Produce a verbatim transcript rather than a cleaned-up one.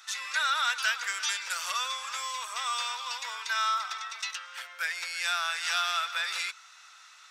ناتك من هون وهونا بيا يا بي